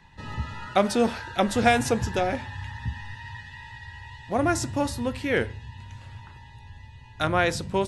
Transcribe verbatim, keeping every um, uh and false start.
I'm too I'm too handsome to die. What am I supposed to look here? Am I supposed